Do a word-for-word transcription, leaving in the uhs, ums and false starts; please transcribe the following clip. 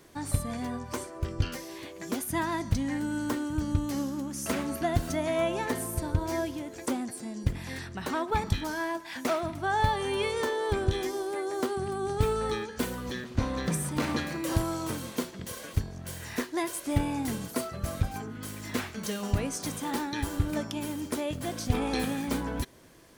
Ourselves, yes I do. Since the day I saw you dancing, my heart went wild over you. You set the mood, let's dance. Don't waste your time looking, take the chance.